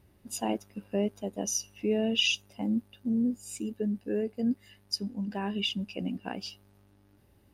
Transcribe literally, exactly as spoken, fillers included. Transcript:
Zeit gehörte das Fürstentum Siebenbürgen zum Ungarischen Königreich.